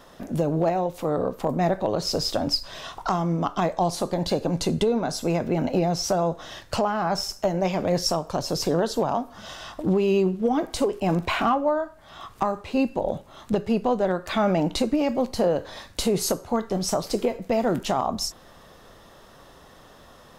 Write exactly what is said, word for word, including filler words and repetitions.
the well for, for medical assistance. Um, I also can take them to Dumas. We have an E S L class, and they have E S L classes here as well. We want to empower our people, the people that are coming, to be able to, to support themselves, to get better jobs.